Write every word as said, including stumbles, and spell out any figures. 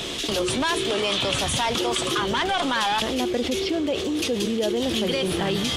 Los más violentos asaltos a mano armada. La percepción de inseguridad en los países.